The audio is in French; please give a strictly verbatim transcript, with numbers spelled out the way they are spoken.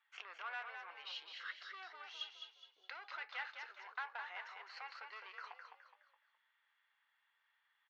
Dans la maison des chiffres qui est rouge. D'autres cartes vont apparaître au centre de l'écran.